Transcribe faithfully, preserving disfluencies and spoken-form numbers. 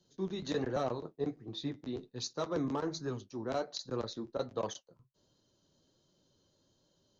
L'estudi general, en principi, estava en mans dels jurats de la ciutat d'Osca.